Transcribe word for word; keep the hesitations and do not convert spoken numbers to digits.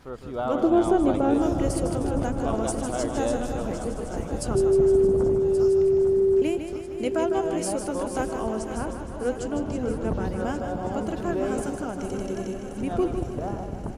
गत वर्ष नेपालमा प्रेस स्वतन्त्रताको अवस्था चिन्ताजनक भएको बताएको छ। नेपालमा प्रेस स्वतन्त्रताको अवस्था र चुनौतीहरूका बारेमा पत्रकार महासंघका अध्यक्ष विपुल